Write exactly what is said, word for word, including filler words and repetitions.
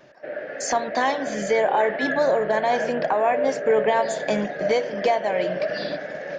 Sometimes there are people organizing awareness programs in this gathering.